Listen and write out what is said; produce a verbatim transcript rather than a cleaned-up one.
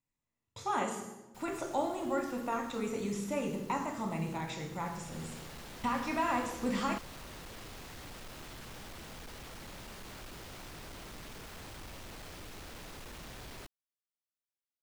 Plus, Quince only works with factories that use safe and ethical manufacturing practices. Pack your bags with high...